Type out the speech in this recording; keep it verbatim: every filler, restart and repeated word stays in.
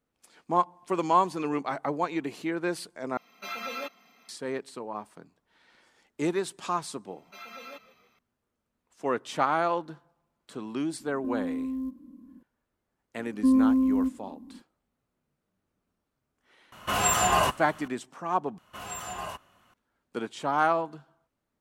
Mom, for the moms in the room, I, I want you to hear this, and I say it so often. It is possible for a child to lose their way, and it is not your fault. In fact, it is probable that a child